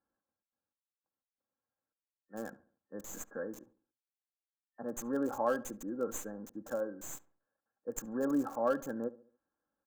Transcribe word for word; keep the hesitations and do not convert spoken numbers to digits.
man, it's just crazy. And it's really hard to do those things because it's really hard to make